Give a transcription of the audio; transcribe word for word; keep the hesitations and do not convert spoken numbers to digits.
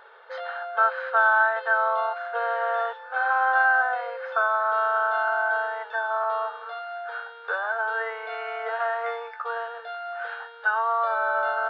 My final fit, my final bellyache with no